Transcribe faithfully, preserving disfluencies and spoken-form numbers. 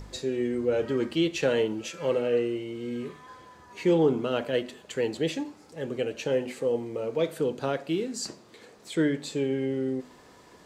To uh, do a gear change on a Hewland Mark eight transmission, and we're going to change from uh, Wakefield Park gears through to